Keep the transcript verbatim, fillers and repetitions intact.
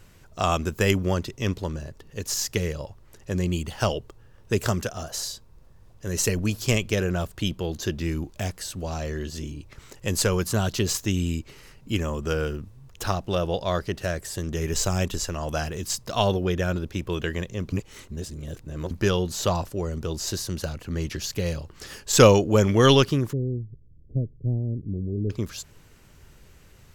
um, that they want to implement at scale and they need help, they come to us. And they say, we can't get enough people to do X, Y, or Z. And so it's not just the, you know, the top level architects and data scientists and all that. It's all the way down to the people that are going to implement this and build software and build systems out to major scale. So when we're looking for tech talent, when we're looking for